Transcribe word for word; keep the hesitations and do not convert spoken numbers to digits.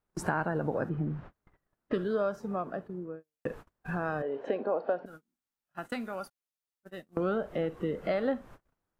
starter, eller hvor er vi henne? Det lyder også som om, at du øh, har tænkt over spørgsmålet, har tænkt over på den måde, at øh, alle